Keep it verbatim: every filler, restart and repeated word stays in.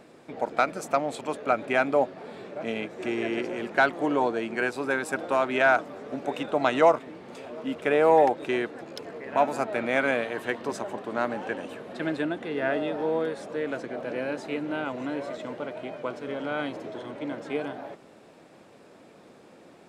Importante, estamos nosotros planteando eh, que el cálculo de ingresos debe ser todavía un poquito mayor y creo que vamos a tener eh, efectos afortunadamente en ello. Se menciona que ya llegó este, la Secretaría de Hacienda a una decisión para que, cuál sería la institución financiera.